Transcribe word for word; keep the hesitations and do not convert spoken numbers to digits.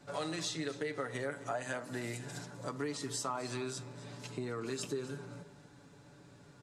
On this sheet of paper here, I have the abrasive sizes here listed.